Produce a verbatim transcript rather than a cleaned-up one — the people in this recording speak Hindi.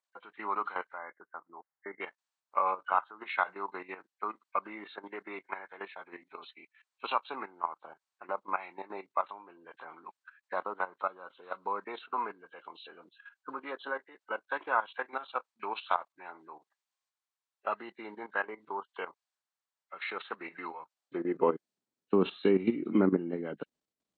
तो थी वो लोग घर पे आए थे सब लोग, ठीक है? अ, काफ़ियों की शादी हो गई है, तो अभी रिसेंटली अभी एक महीने पहले शादी हुई एक दोस्त की, तो सबसे मिलना होता है। मतलब महीने में एक बार तो मिल लेते हैं हम लोग, या तो घर पे आ जाते हैं या बर्थडे पे तो मिल लेते हैं कम से कम। तो मुझे अच्छा लगता है लगता है कि आज तक ना सब दोस्त साथ में हैं हम लोग। अभी तीन दिन पहले एक दोस्त है, अक्षय उसका बेबी हुआ, बेबी बॉय, तो उससे ही मैं मिलने गया था।